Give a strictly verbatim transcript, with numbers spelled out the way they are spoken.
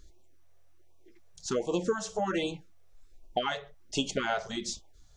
So for the first forty, I teach my athletes